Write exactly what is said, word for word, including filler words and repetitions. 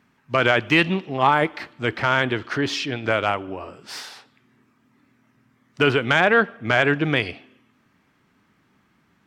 but I didn't like the kind of Christian that I was. Does it matter? Mattered to me.